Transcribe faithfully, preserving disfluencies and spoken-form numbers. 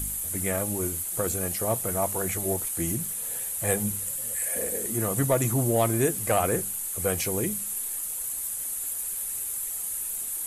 began with President Trump and Operation Warp Speed. And, uh, you know, everybody who wanted it got it eventually.